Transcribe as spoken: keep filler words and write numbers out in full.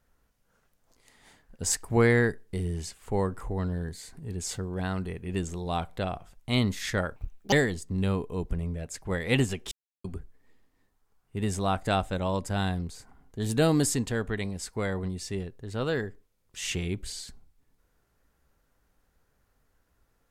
A square is four corners. It is surrounded. It is locked off and sharp. There is no opening that square. It is a cube. It is locked off at all times. There's no misinterpreting a square when you see it. There's other shapes.